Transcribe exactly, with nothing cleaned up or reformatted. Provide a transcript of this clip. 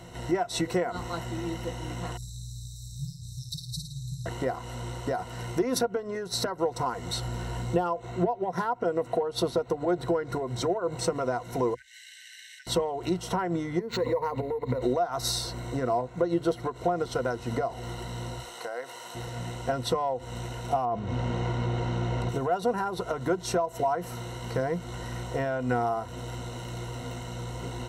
Yes, you can. Not like you used it in the past. Yeah, yeah. These have been used several times. Now, what will happen, of course, is that the wood's going to absorb some of that fluid. So each time you use it, you'll have a little bit less, you know, but you just replenish it as you go. Okay? And so um, the resin has a good shelf life, okay? And uh,